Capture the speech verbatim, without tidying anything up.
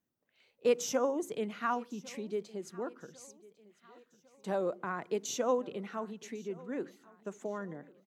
It shows in how he treated his workers. So, uh, it showed in how he treated Ruth, the foreigner.